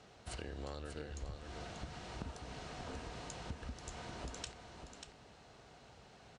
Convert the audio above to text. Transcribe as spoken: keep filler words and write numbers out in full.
for your monitor.